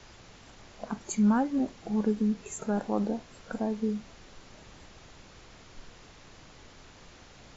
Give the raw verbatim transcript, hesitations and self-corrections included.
Оптимальный уровень кислорода в крови.